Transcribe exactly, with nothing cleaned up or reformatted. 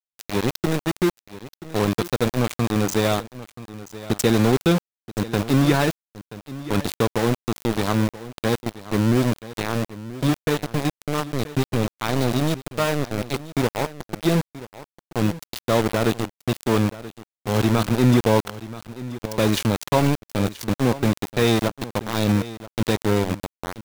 Richtung entwickelt und das hat dann immer schon so eine sehr spezielle Note und dann Indie heißt. Und ich glaube, bei uns ist es so, wir haben relativ, wir mögen gerne vielfältige Musik zu machen, jetzt nicht nur in einer Linie zu bleiben, sondern echt viel auszuprobieren. Und ich glaube, dadurch ist es nicht so ein, boah, die machen Indie-Rock, weil sie schon was kommen, sondern ich bin immer, finde ich, hey, lass mich doch ein, entdecke und